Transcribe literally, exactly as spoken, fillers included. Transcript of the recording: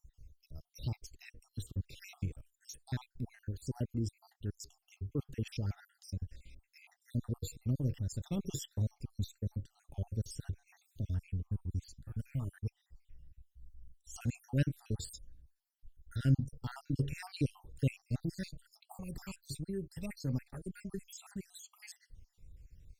uh, cast actors from cameos, where celebrities and actors do birthday shots and anniversary and all that kind of stuff. I'm just scrolling through and scrolling through, all of a sudden I find Maurice Bernard, Sonny Glenfus, on, on the cameo thing. And I'm like, oh my God, this weird connection. I'm like, I remember you, Sonny.